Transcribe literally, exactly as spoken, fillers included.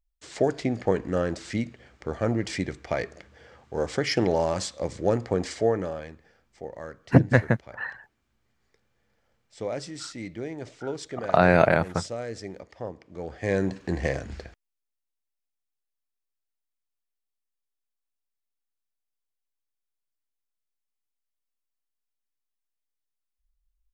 fourteen point nine feet per one hundred feet of pipe, or a friction loss of one point four nine for our ten-foot pipe. So as you see, doing a flow schematic ah, ja, ja. and sizing a pump go hand in hand.